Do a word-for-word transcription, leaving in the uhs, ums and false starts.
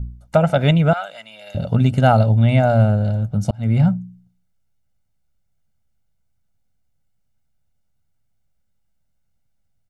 تعرف اغاني بقى يعني؟ قول لي كده على اغنيه تنصحني بيها.